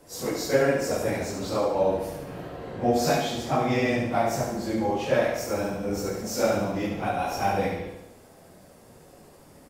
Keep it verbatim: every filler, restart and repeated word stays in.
So experience, I think, as a result of more sections coming in, banks having to do more checks, then there's a concern on the impact that's having